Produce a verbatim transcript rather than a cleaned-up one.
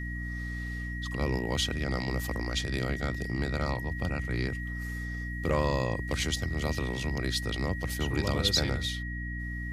esclar, potser seria anar a una farmàcia i dir, oiga, m'he d'anar algo para reír, però per això estem nosaltres els humoristes, no? Per fer oblidar les penes.